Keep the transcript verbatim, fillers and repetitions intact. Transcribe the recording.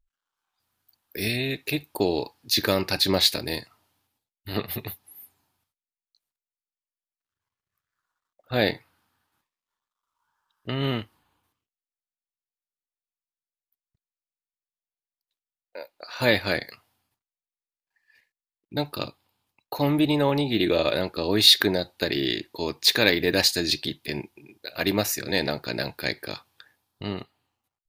えー、結構時間経ちましたね。はい。うん。はいはい。なんか、コンビニのおにぎりがなんか美味しくなったり、こう力入れ出した時期ってありますよね。なんか何回か。うん。